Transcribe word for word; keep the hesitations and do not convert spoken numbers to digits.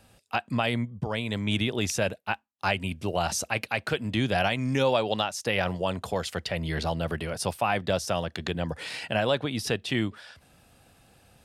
I, my brain immediately said, I, I need less. I, I couldn't do that. I know I will not stay on one course for ten years. I'll never do it. So five does sound like a good number. And I like what you said too.